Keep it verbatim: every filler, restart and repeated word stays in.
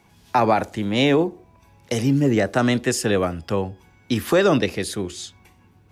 a Bartimeo, él inmediatamente se levantó y fue donde Jesús.